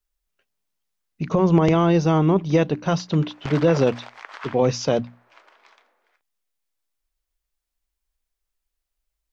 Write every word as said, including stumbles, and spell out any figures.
"Because my eyes are not yet accustomed to the desert," the voice said.